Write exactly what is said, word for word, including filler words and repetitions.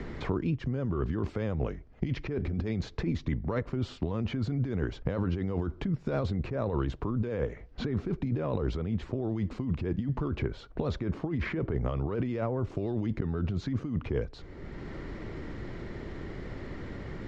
for each member of your family. Each kit contains tasty breakfasts, lunches, and dinners, averaging over two thousand calories per day. Save fifty dollars on each four-week food kit you purchase. Plus, get free shipping on Ready Hour four-week emergency food kits.